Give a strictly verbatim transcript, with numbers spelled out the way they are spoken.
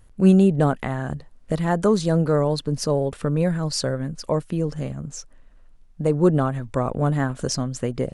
We need not add that had those young girls been sold for mere house servants or field hands, they would not have brought one half the sums they did.